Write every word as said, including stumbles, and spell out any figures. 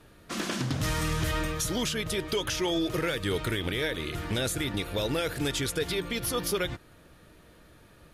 Слушайте ток-шоу «Радио Крым Реалии» на средних волнах на частоте пятьсот сорок.